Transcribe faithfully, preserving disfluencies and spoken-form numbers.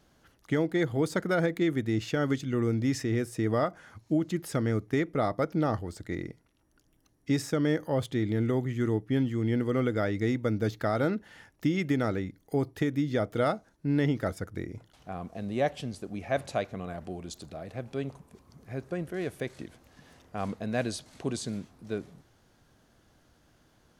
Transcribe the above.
ਕਿਉਂਕਿ ਹੋ ਸਕਦਾ ਹੈ ਕਿ ਵਿਦੇਸ਼ਾਂ ਵਿੱਚ ਲੋੜੀਂਦੀ ਸਿਹਤ ਸੇਵਾ ਉਚਿਤ ਸਮੇਂ ਉੱਤੇ ਪ੍ਰਾਪਤ ਨਾ ਹੋ ਸਕੇ। ਇਸ ਸਮੇਂ ਆਸਟ੍ਰੇਲੀਅਨ ਲੋਕ ਯੂਰੋਪੀਅਨ ਯੂਨੀਅਨ ਵੱਲੋਂ ਲਗਾਈ ਗਈ ਬੰਦਸ਼ ਕਾਰਨ ਤੀਹ ਦਿਨਾਂ ਲਈ ਉੱਥੇ ਦੀ ਯਾਤਰਾ ਨਹੀਂ ਕਰ ਸਕਦੇ। Um, and the actions that we have taken on our borders to date have been have been very effective, um, and that has put us in the